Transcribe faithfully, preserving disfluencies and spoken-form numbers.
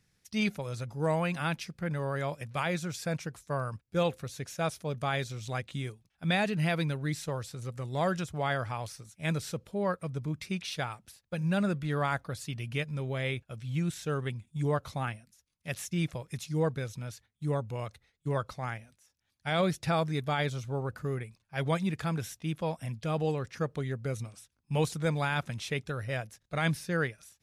Stifel is a growing entrepreneurial, advisor-centric firm built for successful advisors like you. Imagine having the resources of the largest wirehouses and the support of the boutique shops, but none of the bureaucracy to get in the way of you serving your clients. At Stifel, it's your business, your book, your clients. I always tell the advisors we're recruiting, I want you to come to Stifel and double or triple your business. Most of them laugh and shake their heads, but I'm serious.